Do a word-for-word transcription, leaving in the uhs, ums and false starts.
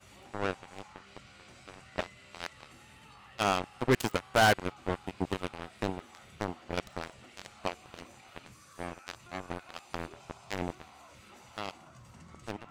uh, which is a fabulous book. You can get it on some some website. Uh,